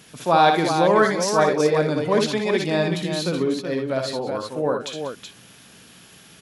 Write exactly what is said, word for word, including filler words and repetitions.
The flag is lowering it slightly and then hoisting it again to salute a vessel or fort.